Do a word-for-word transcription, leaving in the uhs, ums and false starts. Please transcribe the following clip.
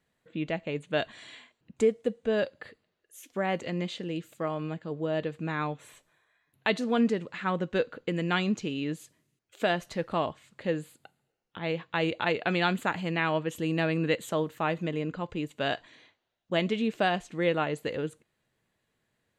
a few decades, but did the book spread initially from like a word of mouth? I just wondered how the book in the nineties first took off, because I, I, I, I mean, I'm sat here now obviously knowing that it sold five million copies, but when did you first realize that it was?